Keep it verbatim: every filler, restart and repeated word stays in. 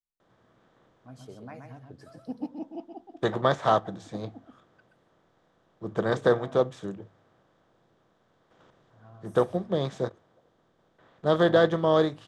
Mas chega mais rápido. Chega mais rápido, sim. O trânsito é muito absurdo. Nossa. Então compensa. Na verdade, uma hora e